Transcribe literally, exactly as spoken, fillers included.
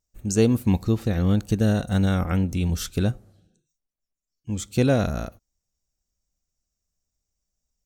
زي ما في مكتوب في العنوان كده، انا عندي مشكلة مشكلة